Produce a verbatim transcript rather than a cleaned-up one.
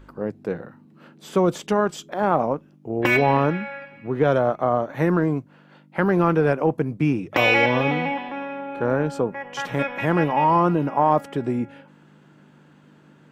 right there. So it starts out one. We got a uh, hammering, hammering onto that open B. A one. Okay, so just ha hammering on and off to the